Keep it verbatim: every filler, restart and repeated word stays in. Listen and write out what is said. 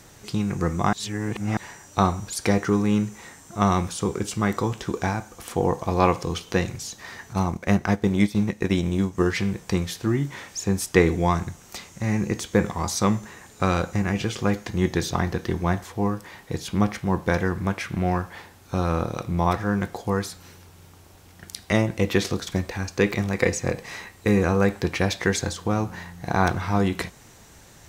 reminder, um, scheduling. Um, so it's my go-to app for a lot of those things. Um, and I've been using the new version Things three since day one, and it's been awesome. Uh, and I just like the new design that they went for. It's much more better, much more uh, modern, of course. And it just looks fantastic. And like I said, I like the gestures as well, and how you can